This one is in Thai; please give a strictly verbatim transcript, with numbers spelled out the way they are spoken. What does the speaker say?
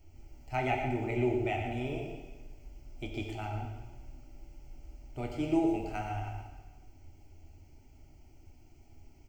ถ้าอยากอยู่ในลูปแบบนี้อีกกี่ครั้งโดยที่ลูกของทา